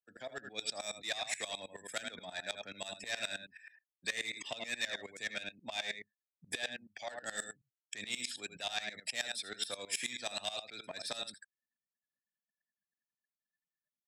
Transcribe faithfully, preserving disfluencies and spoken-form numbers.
recovered was uh, the ashram of a friend of mine up in Montana, and they hung in there with him. And my then partner Denise was dying of cancer, so she's on hospice. My son's